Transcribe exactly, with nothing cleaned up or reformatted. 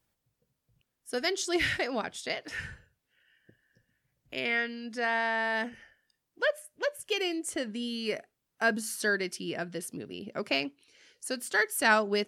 So eventually I watched it. And uh, let's let's get into the absurdity of this movie, okay? So it starts out with